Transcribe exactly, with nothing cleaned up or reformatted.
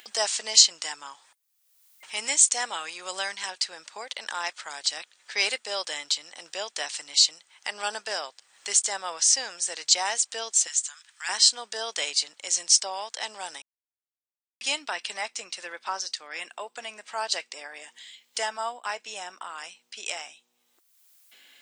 Definition demo. In this demo, you will learn how to import an iProject, create a build engine and build definition, and run a build. This demo assumes that a Jazz build system, Rational Build Agent, is installed and running. Begin by connecting to the repository and opening the project area, Demo I B M I P A.